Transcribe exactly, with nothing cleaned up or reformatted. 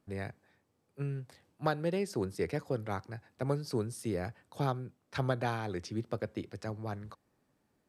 เนี่ยอืมมันไม่ได้สูญเสียแค่คนรักนะแต่มันสูญเสียความธรรมดาหรือชีวิตปกติประจำวัน